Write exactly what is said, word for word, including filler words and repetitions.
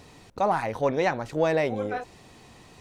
ก็หลายคนก็อยากมาช่วยอะไรอย่างนี้